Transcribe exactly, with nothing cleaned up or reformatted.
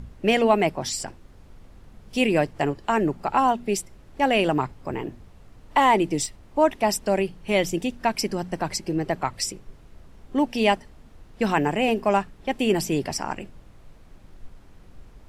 Melua Mekossa. Kirjoittanut Annukka Ahlqvist ja Leila Makkonen. Äänitys Podcastori Helsinki kaksituhattakaksikymmentäkaksi. Lukijat Johanna Reenkola ja Tiina Siikasaari.